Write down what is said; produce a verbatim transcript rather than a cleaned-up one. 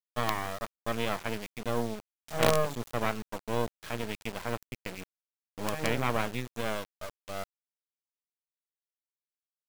ايطاليا او حاجه زي كده، وفوز سبع مرات حاجه زي كده، حاجه في السكه دي. هو كريم عبد العزيز